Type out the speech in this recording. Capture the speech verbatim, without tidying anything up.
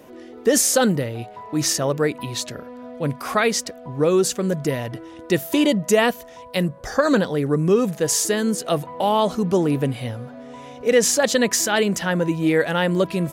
This Sunday, we celebrate Easter, when Christ rose from the dead, defeated death, and permanently removed the sins of all who believe in him. It is such an exciting time of the year, and I'm looking